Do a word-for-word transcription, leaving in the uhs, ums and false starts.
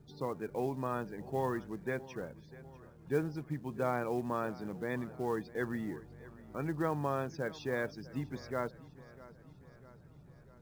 taught that old mines and quarries were death traps. Dozens of people die in old mines and abandoned quarries every year. Underground mines have shafts as deep as skyscrapers.